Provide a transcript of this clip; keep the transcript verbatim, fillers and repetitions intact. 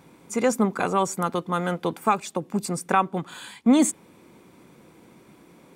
Интересным казался на тот момент тот факт, что Путин с Трампом не